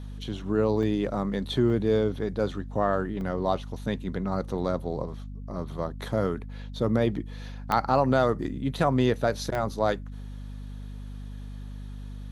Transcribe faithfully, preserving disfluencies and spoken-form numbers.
which is really um, intuitive. It does require, you know, logical thinking, but not at the level of of uh, code. So maybe I, I don't know. You tell me if that sounds like